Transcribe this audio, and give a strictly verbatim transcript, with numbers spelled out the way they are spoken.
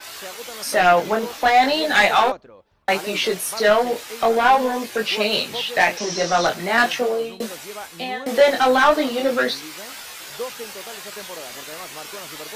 So when planning, I always like you should still allow room for change that can develop naturally, and then allow the universe